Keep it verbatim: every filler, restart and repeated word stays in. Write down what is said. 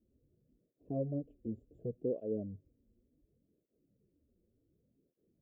How much is Soto Ayam?